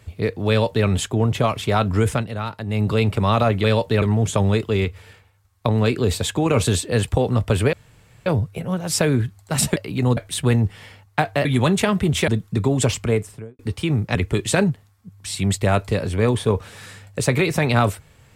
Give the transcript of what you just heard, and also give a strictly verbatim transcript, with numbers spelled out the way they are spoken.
well up there on the scoring charts. You add Roofe into that, and then Glenn Kamara, well up there, most unlikely unlikeliest of scorers is, is popping up as well. Well, you know, that's how that's how, you know, it's when uh, uh, you win championship, the, the goals are spread throughout the team, and he puts in seems to add to it as well. So it's a great thing to have